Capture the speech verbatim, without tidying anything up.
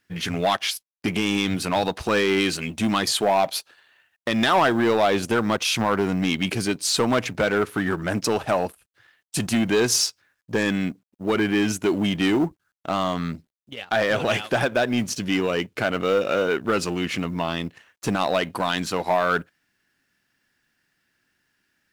and watch the games and all the plays and do my swaps. And now I realize they're much smarter than me, because it's so much better for your mental health to do this than what it is that we do. Um, yeah, I no like doubt. that. That needs to be like kind of a, a resolution of mine, to not like grind so hard.